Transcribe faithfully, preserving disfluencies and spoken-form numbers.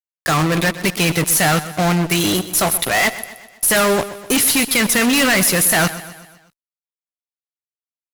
account will replicate itself on the software. So if you can familiarize yourself